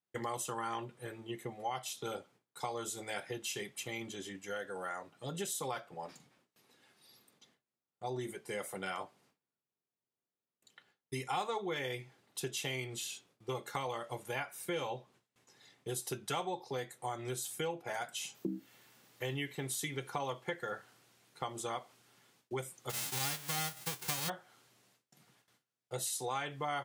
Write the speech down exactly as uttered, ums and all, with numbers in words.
your mouse around, and you can watch the colors in that head shape change as you drag around. I'll just select one. I'll leave it there for now. The other way to change the color of that fill is to double click on this fill patch, and you can see the color picker comes up with a slide bar for color, a slide bar